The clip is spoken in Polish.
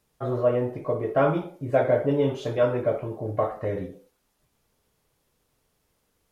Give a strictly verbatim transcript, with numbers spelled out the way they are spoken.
bardzo zajęty kobietami i zagadnieniem przemiany gatunków bakterii